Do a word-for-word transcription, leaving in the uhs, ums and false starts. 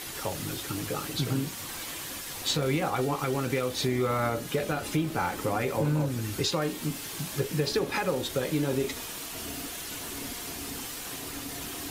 Colton, those kind of guys, mm-hmm. right? So yeah, I want I want to be able to uh, get that feedback, right? Of, mm. of, it's like they're still pedals, but you know the